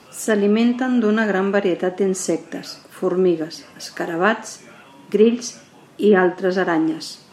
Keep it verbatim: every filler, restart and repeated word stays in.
S'alimenten d'una gran varietat d'insectes, formigues, escarabats, grills i altres aranyes.